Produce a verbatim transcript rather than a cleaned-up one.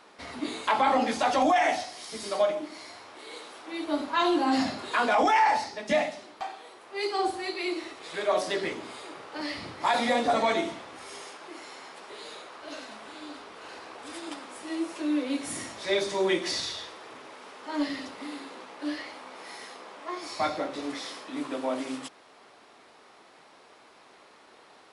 Apart from distraction, where? It's in the body. Spirit of anger. Anger, where? The dead. Spirit of sleeping. Spirit of sleeping. How did you enter the body? Since two weeks. Since two weeks. Pack your things, leave the body.